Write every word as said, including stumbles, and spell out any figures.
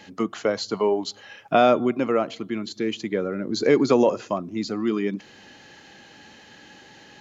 book festivals. Uh, we'd never actually been on stage together, and it was it was a lot of fun. He's a really